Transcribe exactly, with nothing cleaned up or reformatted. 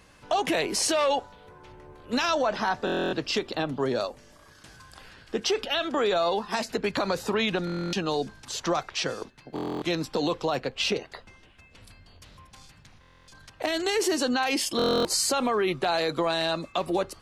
Okay, so now what happened to the chick embryo? The chick embryo has to become a three-dimensional structure. It begins to look like a chick. And this is a nice little summary diagram of what's